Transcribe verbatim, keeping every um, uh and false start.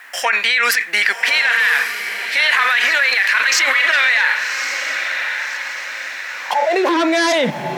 คนที่รู้สึกดีคือพี่นะฮะที่ทำอะไรที่ตัวเองอยากทำในชีวิตเลยอ่ะเขาไม่ได้ทำไง